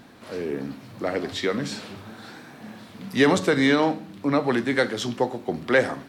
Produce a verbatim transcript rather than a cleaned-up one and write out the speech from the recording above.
eh, las elecciones y hemos tenido una política que es un poco compleja.